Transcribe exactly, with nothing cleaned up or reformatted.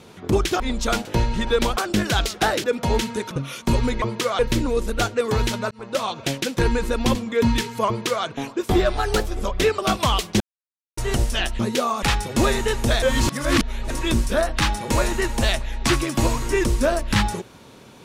Put up in chant, give them a hand the latch. Hey, them come take. So me get broad. If you know say that them worse than my dog, then tell me say mom get deep from broad. The same man with it, so him a mob. This say, my yard. So where this say? You ready? And this say, so where this say? Chicken food this say. So